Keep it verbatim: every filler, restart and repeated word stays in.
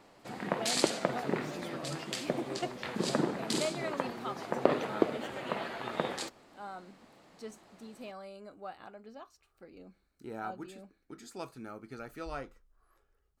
Then you're gonna leave a comment. Um, just detailing what Adam just asked for you. Yeah, would you would just love to know, because I feel like